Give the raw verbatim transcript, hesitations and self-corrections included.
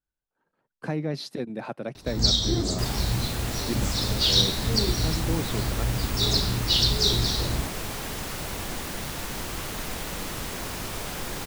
海外視点で働きたいなっていうのが出てきたので、どうしようかなっていう。